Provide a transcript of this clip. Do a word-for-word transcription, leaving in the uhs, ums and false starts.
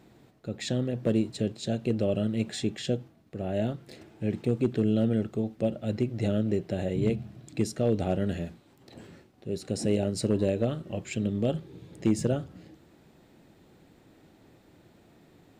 कक्षा में परिचर्चा के दौरान एक शिक्षक प्रायः लड़कियों की तुलना में लड़कों पर अधिक ध्यान देता है, यह किसका उदाहरण है? तो इसका सही आंसर हो जाएगा ऑप्शन नंबर तीसरा,